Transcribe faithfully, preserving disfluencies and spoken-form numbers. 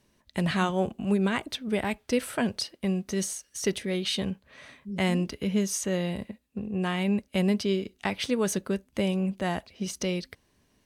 and how we might react different in this situation. Mm-hmm. And his uh, nine energy actually was a good thing that he stayed